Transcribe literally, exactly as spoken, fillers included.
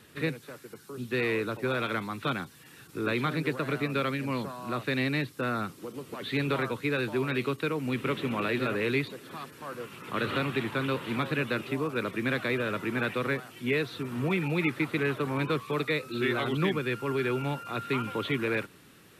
de la ciudad de la Gran Manzana. La imagen que está ofreciendo ahora mismo la C N N está siendo recogida desde un helicóptero muy próximo a la isla de Ellis. Ahora están utilizando imágenes de archivos de la primera caída de la primera torre y es muy muy difícil en estos momentos porque sí, la Agustín. nube de polvo y de humo hace imposible ver.